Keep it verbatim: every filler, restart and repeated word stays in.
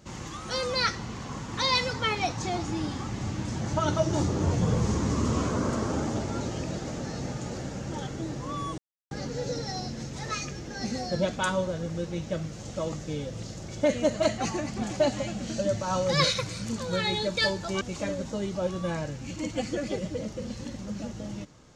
Anak, ayah nak balik Chelsea. Apa kamu? Saya tahu kan beri jam kau ke. Saya tahu beri jam kau ke ikan betul ibu benar.